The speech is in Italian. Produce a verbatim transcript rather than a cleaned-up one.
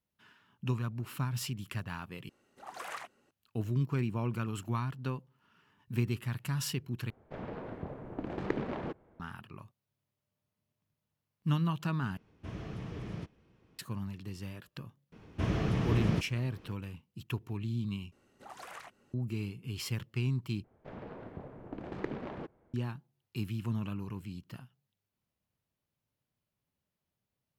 dove abbuffarsi di cadaveri. Ovunque rivolga lo sguardo, vede carcasse putrefette. Non nota mai escono nel deserto, o le lucertole, i topolini, le ughe e i serpenti e vivono la loro vita.